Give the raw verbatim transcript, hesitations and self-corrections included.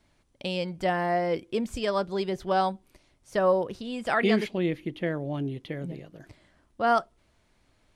and uh, M C L, I believe, as well. So he's already Usually on the... if you tear one, you tear the other. Well,